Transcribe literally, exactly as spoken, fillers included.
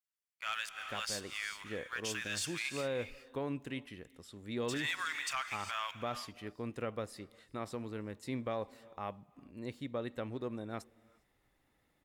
kapely, čiže rôzne husle, kontry, čiže to sú violy a basy, čiže kontrabasy, no a samozrejme cymbal a nechýbali tam hudobné nástroje.